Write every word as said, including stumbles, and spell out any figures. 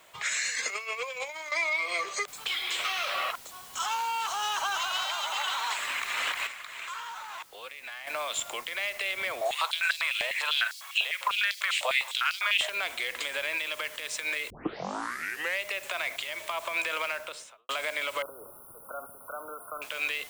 స్కూటీని అయితే ఏమి ఊహకందని రేంజ్లా లేపుడు లేపి పోయి తాళమేషున్న గేట్ మీదనే నిలబెట్టేసింది. ఈమె అయితే తనకేం పాపం తెలియనట్టు చల్లగా నిలబడి చిత్రం చిత్రం చూస్తుంటుంది.